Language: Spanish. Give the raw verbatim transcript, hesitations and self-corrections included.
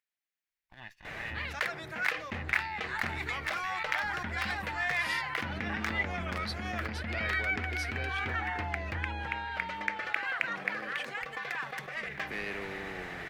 ¿Cómo está? Pero